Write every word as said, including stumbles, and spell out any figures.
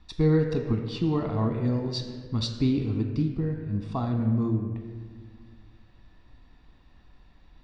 Spirit that would cure our ills must be of a deeper and finer mood.